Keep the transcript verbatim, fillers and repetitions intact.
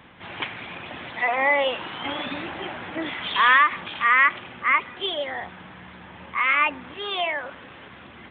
Ơi. À, à, à, chịu. À, chịu.